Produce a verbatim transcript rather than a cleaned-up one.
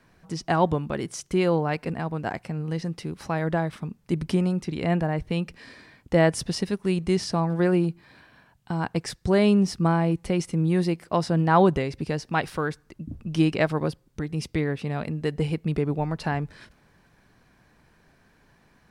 this album, but it's still like an album that I can listen to Fly or Die from the beginning to the end. And I think that specifically this song really uh, explains my taste in music also nowadays, because my first gig ever was Britney Spears, you know, in the, the Hit Me Baby One More Time.